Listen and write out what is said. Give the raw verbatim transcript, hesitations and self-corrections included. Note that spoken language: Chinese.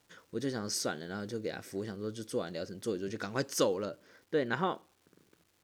我就想算了，然后就给他付，我想说就做完疗程做一做就赶快走了。对，然后